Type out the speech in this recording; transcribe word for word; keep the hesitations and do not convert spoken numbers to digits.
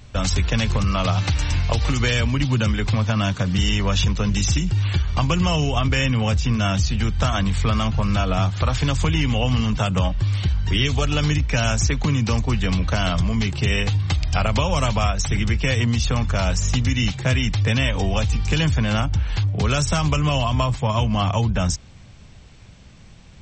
dans ce kene konnala au club mudibu damle komotana kabi Washington D C ambalma o ambeni watina studio ta ani flana konnala farafina foli mo mununta don ye voix de l'Amérique c'est koni donc jamuka mumeke araba waraba segibeke émission ka sibiri kari tene o wati kelen fenena o la sambalma o amba fo awma au dans